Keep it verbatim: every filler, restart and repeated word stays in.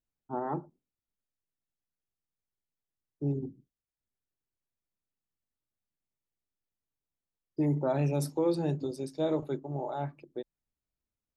Ah, sí, sí, todas esas cosas. Entonces, claro, fue como, ah, qué pena.